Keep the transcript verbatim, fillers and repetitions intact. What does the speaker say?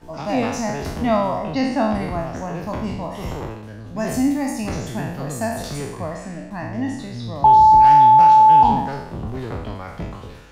Okay, okay. No, just so many wonderful people. What's interesting about twenty-four Sussex, of course, in the Prime Minister's role.